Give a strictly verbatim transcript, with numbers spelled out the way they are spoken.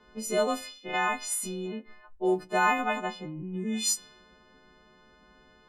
jezelf graag zien, ook daar waar dat je nu staat.